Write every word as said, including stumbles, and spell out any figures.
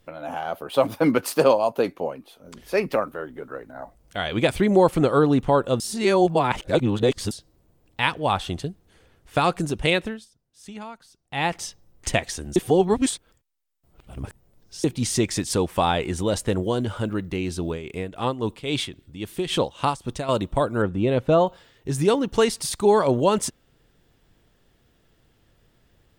and a half or something, but still, I'll take points. Saints aren't very good right now. All right, we got three more from the early part of at Washington, Falcons at Panthers, Seahawks at Texans. fifty-six at SoFi is less than one hundred days away, and On Location, the official hospitality partner of the N F L, is the only place to score a once